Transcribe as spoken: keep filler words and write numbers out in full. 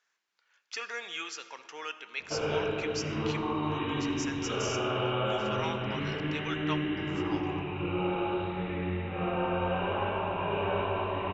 Children use a controller to make small cubes and keep motors and sensors move around on a tabletop or floor.